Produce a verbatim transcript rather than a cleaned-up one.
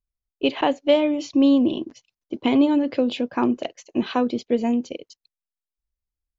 It has various meanings, depending on the cultural context and how it is presented.